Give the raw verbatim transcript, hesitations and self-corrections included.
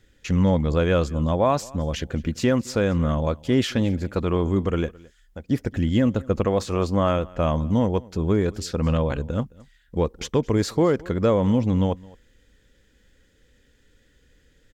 очень много завязано на вас, на вашей компетенции, на локейшене, который вы выбрали, на каких-то клиентах, которые вас уже знают, там, ну, вот вы это сформировали, да? Вот, что происходит, когда вам нужно, ну,